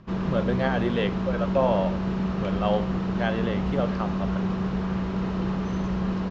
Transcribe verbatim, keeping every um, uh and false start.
เหมือนเป็นงานอดิเรกด้วยแล้วก็เหมือนเรางานอดิเรกที่เราทำครับมัน